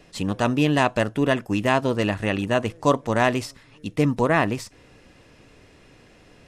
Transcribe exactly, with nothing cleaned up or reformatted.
sino también la apertura al cuidado de las realidades corporales y temporales